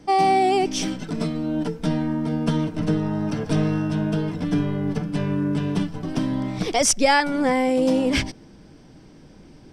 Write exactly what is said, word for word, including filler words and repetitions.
It's getting late.